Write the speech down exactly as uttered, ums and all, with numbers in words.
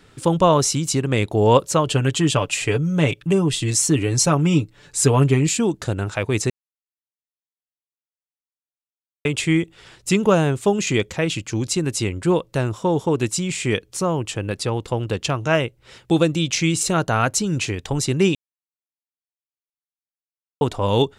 风暴袭击了美国，造成了至少全美六十四人丧命，死亡人数可能还会增。该区尽管风雪开始逐渐的减弱，但厚厚的积雪造成了交通的障碍，部分地区下达禁止通行令。后头